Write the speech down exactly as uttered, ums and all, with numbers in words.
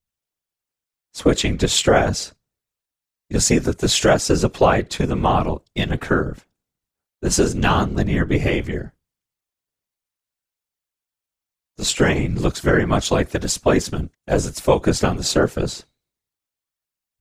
Switching to stress, you'll see that the stress is applied to the model in a curve. This is nonlinear behavior. The strain looks very much like the displacement as it's focused on the surface.